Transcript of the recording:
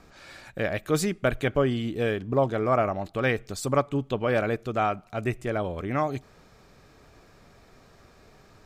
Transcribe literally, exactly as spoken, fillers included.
Eh, è così perché poi eh, il blog allora era molto letto e soprattutto poi era letto da addetti ai lavori, no?